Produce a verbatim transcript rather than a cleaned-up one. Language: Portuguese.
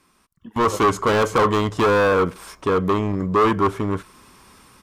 Vocês conhecem alguém que é, que é bem doido assim?